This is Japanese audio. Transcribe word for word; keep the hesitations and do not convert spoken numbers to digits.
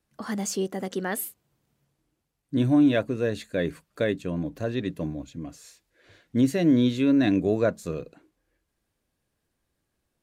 お話しいただきます。日本薬剤師会副会長の田尻と申します。にせんにじゅうねんごがつ、